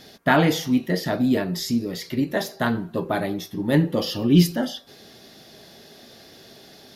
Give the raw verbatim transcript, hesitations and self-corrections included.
Tales suites habían sido escritas tanto para instrumentos solistas